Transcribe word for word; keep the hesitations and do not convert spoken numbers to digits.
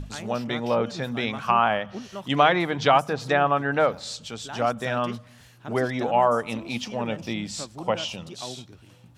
one being low, ten being high. You might even jot this down on your notes. Just jot down where you are in each one of these questions.